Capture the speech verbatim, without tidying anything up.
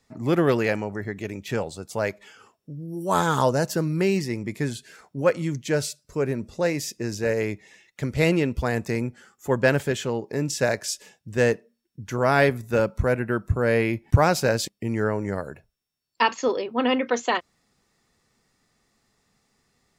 literally, I'm over here getting chills. It's like, wow, that's amazing, because what you've just put in place is a companion planting for beneficial insects that drive the predator-prey process in your own yard. Absolutely, one hundred percent.